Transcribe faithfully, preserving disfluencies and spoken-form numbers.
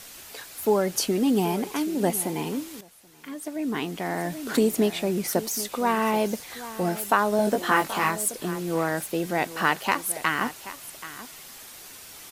for tuning in and listening. As a reminder, please make sure you subscribe or follow the podcast in your favorite podcast app.